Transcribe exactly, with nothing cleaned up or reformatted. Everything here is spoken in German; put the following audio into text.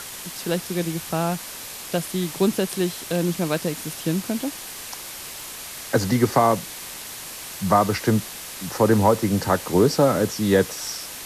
gibt es vielleicht sogar die Gefahr, dass die grundsätzlich äh, nicht mehr weiter existieren könnte? Also die Gefahr war bestimmt vor dem heutigen Tag größer, als sie jetzt